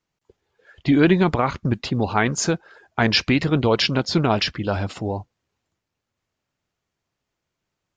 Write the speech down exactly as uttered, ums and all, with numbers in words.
Die Uerdiger brachten mit Timo Heinze einen späteren deutschen Nationalspieler hervor.